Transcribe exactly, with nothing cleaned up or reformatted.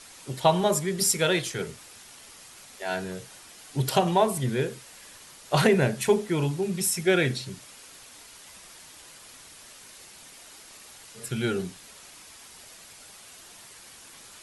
Utanmaz gibi bir sigara içiyorum. Yani utanmaz gibi. Aynen, çok yoruldum, bir sigara içeyim. Hatırlıyorum.